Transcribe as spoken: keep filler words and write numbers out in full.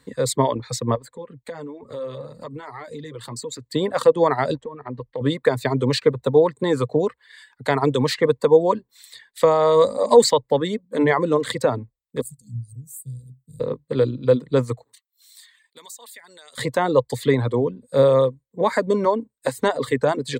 أسماء بحسب ما بذكر كانوا أبناء عائلة بالخمسة وستين، أخذوهم عائلتهم عند الطبيب، كان في عنده مشكلة بالتبول، اثنين ذكور كان عنده مشكلة بالتبول، فأوصى الطبيب إنه يعمل لهم ختان للذكور. لما صار في عنا ختان للطفلين هدول، واحد منهم أثناء الختان نتيجة